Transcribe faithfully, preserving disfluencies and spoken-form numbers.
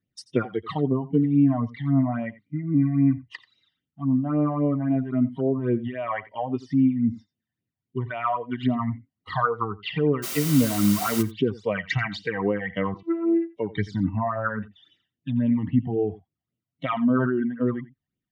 the, the cold opening, I was kind of like, hmm, I don't know. And then as it unfolded, yeah, like all the scenes without the John Carver killer in them, I was just like trying to stay awake. I was focusing hard. And then when people got murdered in the early